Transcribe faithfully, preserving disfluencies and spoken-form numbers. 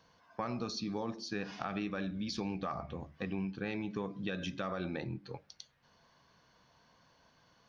Quando si volse aveva il viso mutato, ed un tremito gli agitava il mento.